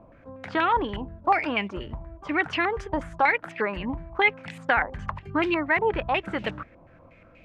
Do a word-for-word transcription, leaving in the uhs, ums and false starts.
Johnny or Andy. To return to the start screen, click Start. When you're ready to exit the